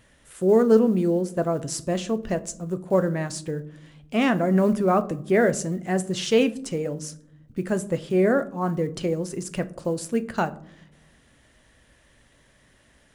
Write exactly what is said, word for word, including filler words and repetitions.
Four little mules that are the special pets of the quartermaster and are known throughout the garrison as the shaved tails, because the hair on their tails is kept closely cut.